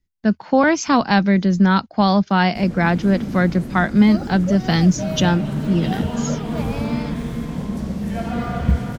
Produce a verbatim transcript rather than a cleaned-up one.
The course, however, does not qualify a graduate for Department of Defense jump units.